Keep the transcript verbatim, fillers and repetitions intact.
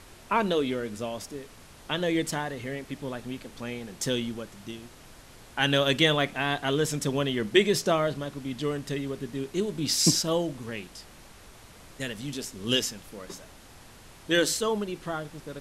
I know you're exhausted. I know you're tired of hearing people like me complain and tell you what to do. I know, again, like I, I listened to one of your biggest stars, Michael B. Jordan, tell you what to do. It would be so great that if you just listen for a second. There are so many projects that are